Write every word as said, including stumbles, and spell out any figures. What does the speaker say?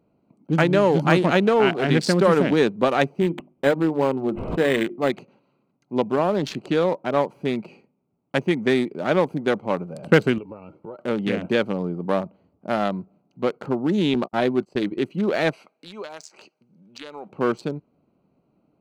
I know, I, I know I, they started with, but I think everyone would say, like, LeBron and Shaquille, I don't think, I think they, I don't think they're part of that. Especially LeBron. Oh, yeah, yeah. definitely LeBron. Um, but Kareem, I would say, if you ask, you ask general person,